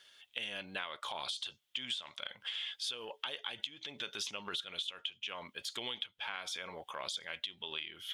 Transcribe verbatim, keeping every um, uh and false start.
and now it costs to do something. So I, I do think that this number is going to start to jump. It's going to pass Animal Crossing, I do believe.